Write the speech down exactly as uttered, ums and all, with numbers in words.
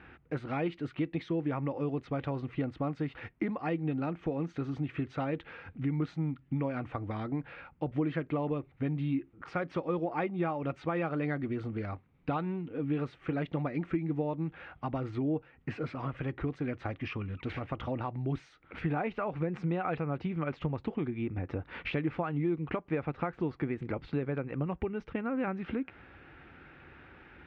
es reicht, es geht nicht so, wir haben eine Euro zwanzig vierundzwanzig im eigenen Land vor uns, das ist nicht viel Zeit, wir müssen einen Neuanfang wagen, obwohl ich halt glaube, wenn die Zeit zur Euro ein Jahr oder zwei Jahre länger gewesen wäre, dann wäre es vielleicht nochmal eng für ihn geworden, aber so ist es auch einfach der Kürze der Zeit geschuldet, dass man Vertrauen haben muss. Vielleicht auch, wenn es mehr Alternativen als Thomas Tuchel gegeben hätte. Stell dir vor, ein Jürgen Klopp wäre vertragslos gewesen. Glaubst du, der wäre dann immer noch Bundestrainer, der Hansi Flick?